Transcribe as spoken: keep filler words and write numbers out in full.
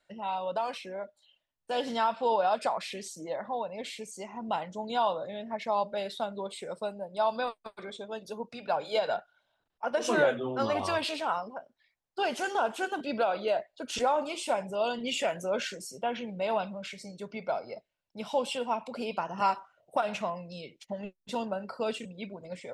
一下，我当时在新加坡我要找实习，然后我那个实习还蛮重要的，因为它是要被算作学分的，你要没有这个学分你最后毕不了业的啊。但是那那个就业市场它对真的真的毕不了业，就只要你选择了你选择实习，但是你没有完成实习你就毕不了业，你后续的话不可以把它换成你重修一门科去弥补那个学